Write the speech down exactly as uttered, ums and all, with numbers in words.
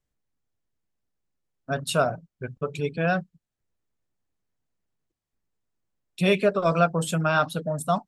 अच्छा, फिर तो ठीक है। ठीक है, तो अगला क्वेश्चन मैं आपसे पूछता हूँ।